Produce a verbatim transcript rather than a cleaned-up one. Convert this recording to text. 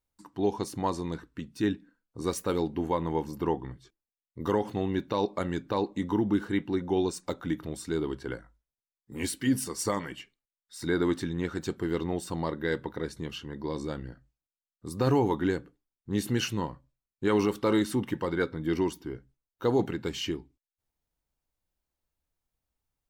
плохо смазанных петель заставил Дуванова вздрогнуть. Грохнул металл о металл, и грубый хриплый голос окликнул следователя. «Не спится, Саныч?» Следователь нехотя повернулся, моргая покрасневшими глазами. «Здорово, Глеб. Не смешно. Я уже вторые сутки подряд на дежурстве. Кого притащил?»